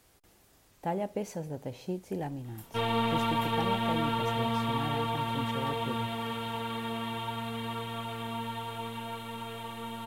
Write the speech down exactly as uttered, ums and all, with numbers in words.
Talla peces de teixits i laminats, justificant la tècnica seleccionada en funció del producte.